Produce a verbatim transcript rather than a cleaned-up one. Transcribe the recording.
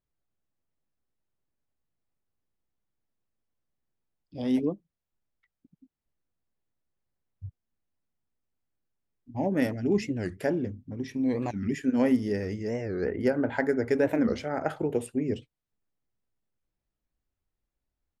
ايوه. ما هو ما ملوش انه يتكلم، ملوش انه ما ملوش ان هو ي- ي- يعمل حاجه زي كده، احنا نبقى شاعة اخره تصوير.